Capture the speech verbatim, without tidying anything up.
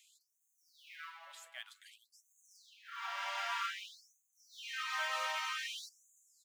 Forget it.